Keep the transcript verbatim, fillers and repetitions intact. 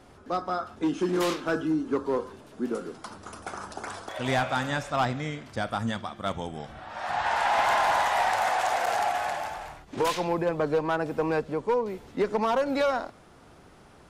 Bapak Insinyur Haji Joko Widodo. Kelihatannya setelah ini jatahnya Pak Prabowo. Bahwa kemudian bagaimana kita melihat Jokowi, ya kemarin dia